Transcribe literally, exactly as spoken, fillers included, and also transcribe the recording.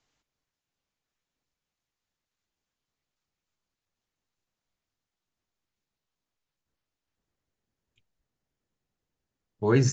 Pois